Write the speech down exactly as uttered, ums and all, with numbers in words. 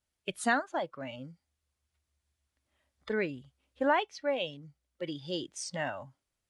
It sounds like rain. Three. He likes rain, but he hates snow.